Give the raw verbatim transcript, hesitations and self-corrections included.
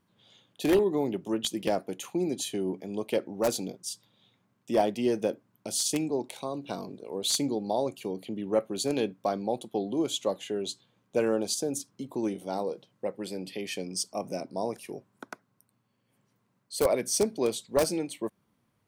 Today we're going to bridge the gap between the two and look at resonance, the idea that a single compound or a single molecule can be represented by multiple Lewis structures that are in a sense equally valid representations of that molecule. So at its simplest, resonance refers